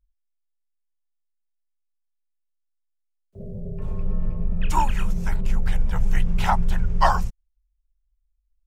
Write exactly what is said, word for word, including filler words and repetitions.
Do you think you can defeat Captain Earth?